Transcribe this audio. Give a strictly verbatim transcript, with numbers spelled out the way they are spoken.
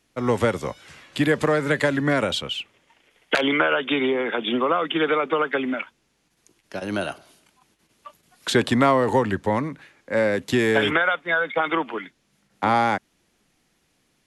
Λοβέρδο. Κύριε Πρόεδρε, καλημέρα σας. Καλημέρα κύριε Χατζηνικολάου. Κύριε Δελατόλα, καλημέρα. Καλημέρα. Ξεκινάω εγώ λοιπόν. Ε, και... Καλημέρα από την Αλεξανδρούπολη. Α,